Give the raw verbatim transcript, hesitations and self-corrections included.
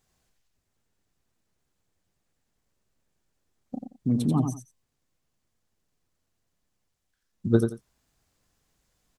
Muito massa.